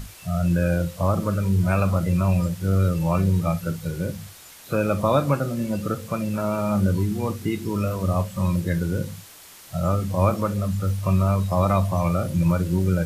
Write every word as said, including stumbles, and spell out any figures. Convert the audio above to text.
அந்த power button மேலே பார்த்தீங்கன்னா உங்களுக்கு வால்யூம் கான்செப்ட் இருக்குது. ஸோ இதில் பவர் பட்டனை நீங்கள் ப்ரெஸ் பண்ணிங்கன்னா அந்த விவோ டி டூவில் ஒரு ஆப்ஷன் ஒன்று கேட்டது. அதாவது பவர் பட்டனை ப்ரெஸ் பண்ணால் பவர் ஆஃப் ஆகலை, இந்த மாதிரி கூகுள்